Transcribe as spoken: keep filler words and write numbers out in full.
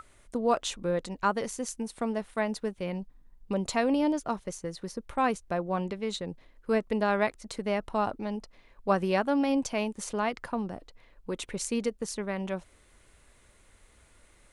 the watchword, and other assistance from their friends within, Montoni and his officers were surprised by one division, who had been directed to their apartment, while the other maintained the slight combat which preceded the surrender of